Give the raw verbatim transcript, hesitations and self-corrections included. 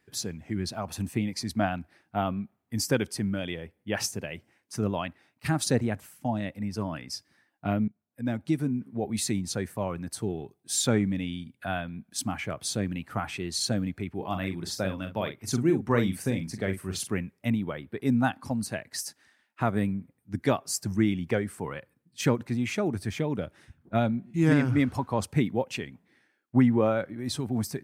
who is Alberton Phoenix's man, um, instead of Tim Merlier yesterday to the line. Cav said he had fire in his eyes. Um, and now, given what we've seen so far in the tour, so many um, smash-ups, so many crashes, so many people unable to stay on their bike, it's a real brave thing to go for a sprint anyway. But in that context, having the guts to really go for it, because you're shoulder to shoulder. Um, yeah. me, me and Podcast Pete watching, we were we sort of almost t-